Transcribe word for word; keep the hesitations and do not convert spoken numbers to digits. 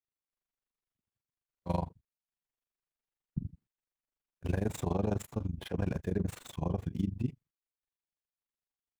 اه، اللي هي الصغيرة يا اسطى، اللي شبه الأتاري بس الصغيرة في الإيد دي.